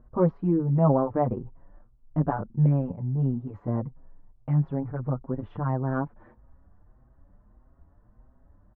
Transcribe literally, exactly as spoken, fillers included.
Of course you know already. About May and me, he said, answering her look with a shy laugh.